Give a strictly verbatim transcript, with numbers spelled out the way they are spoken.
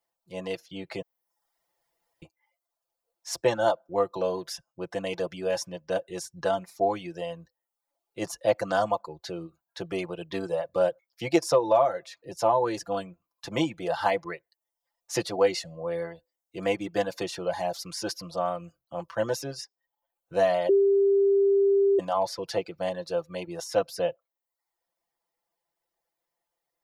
And if you can spin up workloads within A W S and it do, it's done for you, then it's economical to to be able to do that. But if you get so large, it's always going to me be a hybrid situation where it may be beneficial to have some systems on on premises that can also take advantage of maybe a subset